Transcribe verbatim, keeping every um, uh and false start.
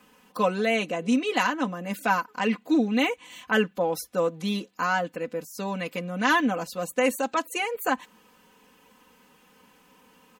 collega di Milano, ma ne fa alcune al posto di altre persone che non hanno la sua stessa pazienza.